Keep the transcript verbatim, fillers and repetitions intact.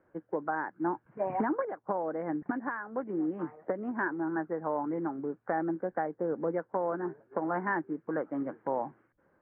สิบกว่าบาทเนาะยังบ่อยากพอเด้หั่นมันทางบ่ดีแต่นี่หาเมืองนาเสทองได้หนองบึกไกลมันก็ไกลเติบบ่อยากพอนะสองร้อยห้าสิบพุ่นแหละจังอยากพอ